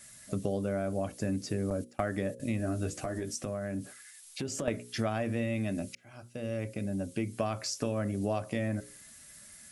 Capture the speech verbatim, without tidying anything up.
the Boulder, I walked into a Target, you know, this Target store, and just like driving and the traffic and then the big box store, and you walk in,